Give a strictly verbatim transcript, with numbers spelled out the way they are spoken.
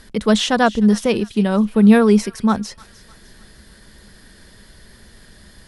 It was shut up in the safe, you know, for nearly six months.